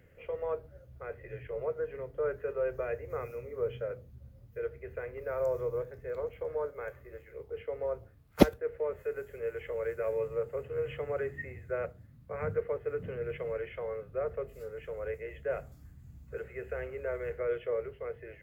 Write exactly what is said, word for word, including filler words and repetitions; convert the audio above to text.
شمال مسیر شمال به جنوب تا اطلاع بعدی ممنوع می باشد. ترافیک سنگین در آزادراه تهران شمال مسیر جنوب به شمال، حد فاصله تونل شماره دوازده تا تونل شماره سیزده و حد فاصله تونل شماره شانزده تا تونل شماره هجده. ترافیک سنگین در محور چالوس مسیر